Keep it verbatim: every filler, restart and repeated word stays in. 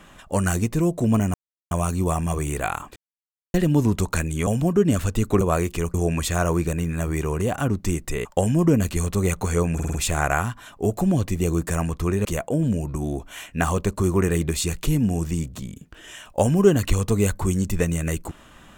ona agĩtĩrwo kumana na wagi wa mawĩra. Harĩ mũthutũkanio, o mũndũ nĩ abatie kũrĩ wa gĩkĩro kĩhũthũ mũcara ũiganine na wĩra ũrĩa arutĩte. O mũndũ ena kĩhoto gĩa kũheo mũcara ũkũmũhotithia gũikara mũtũrĩre kĩa o mũndũ na ahote kwĩgũrĩra indo cia kĩmũthingi. O mũndũ ena kĩhoto gĩa kwĩnyitithania na ikundi